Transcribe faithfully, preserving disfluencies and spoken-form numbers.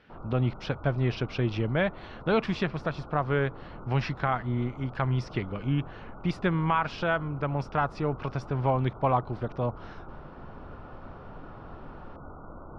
Do nich pewnie jeszcze przejdziemy. No i oczywiście w postaci sprawy Wąsika i, i Kamińskiego. I PiS tym marszem, demonstracją, protestem wolnych Polaków, jak to